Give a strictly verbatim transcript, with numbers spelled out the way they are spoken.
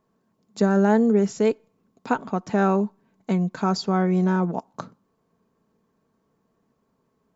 Jalan Resak Park Hotel and Casuarina Walk